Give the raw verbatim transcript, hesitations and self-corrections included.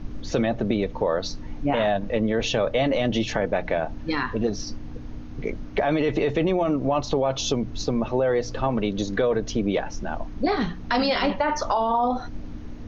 Samantha Bee, of course, yeah. and, and your show, and Angie Tribeca. Yeah. It is, I mean, if, if anyone wants to watch some, some hilarious comedy, just go to T B S now. Yeah. I mean, I, that's all